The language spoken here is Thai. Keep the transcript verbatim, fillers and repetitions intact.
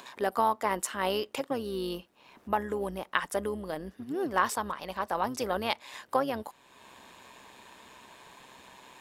แล้วก็การใช้เทคโนโลยีบอลลูนเนี่ยอาจจะดูเหมือนล้าสมัยนะคะแต่ว่าจริงๆแล้วเนี่ยก็ยัง